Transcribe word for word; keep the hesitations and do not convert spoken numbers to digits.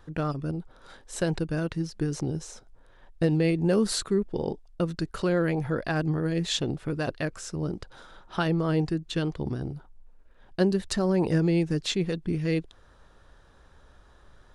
Dobbin sent about his business, and made no scruple of declaring her admiration for that excellent, high-minded gentleman, and of telling Emmy that she had behaved